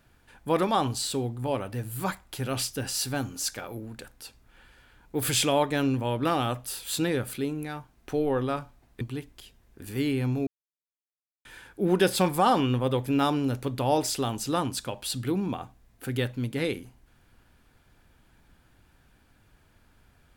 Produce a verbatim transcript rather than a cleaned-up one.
vad de ansåg vara det vackraste svenska ordet. Och förslagen var bland annat snöflinga, porla, blick, vemod. Ordet som vann var dock namnet på Dalslands landskapsblomma, Forget Me Gay.